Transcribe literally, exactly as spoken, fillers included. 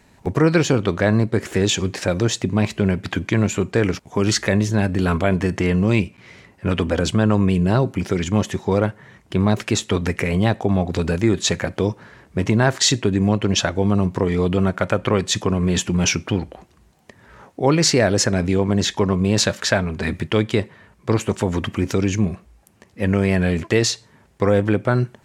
Ο πρόεδρος Ερντογκάν είπε χθες ότι θα δώσει τη μάχη των επιτοκίων στο τέλος, χωρίς κανείς να αντιλαμβάνεται τι εννοεί, ενώ τον περασμένο μήνα ο πληθωρισμός στη χώρα κυμάθηκε στο δεκαεννιά κόμμα ογδόντα δύο τοις εκατό με την αύξηση των τιμών των εισαγόμενων προϊόντων να κατατρώει τις οικονομίες του Μέσου Τούρκου. Όλες οι άλλες αναδυόμενες οικονομίες αυξάνονται επιτόκια προς το φόβο του πληθωρισμού, ενώ οι αναλυτές προέβλεπαν